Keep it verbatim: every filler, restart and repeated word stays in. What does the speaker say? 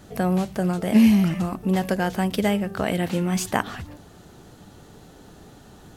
と思ったので、えー、この港川短期大学を選びました。